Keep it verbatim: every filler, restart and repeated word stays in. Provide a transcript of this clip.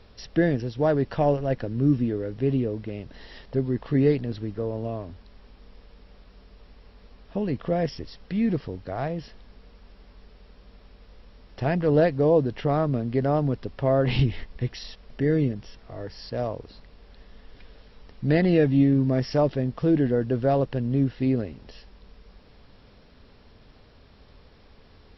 experience. That's why we call it like a movie or a video game that we're creating as we go along. Holy Christ, it's beautiful, guys. Time to let go of the trauma and get on with the party. Experience ourselves. Many of you, myself included, are developing new feelings.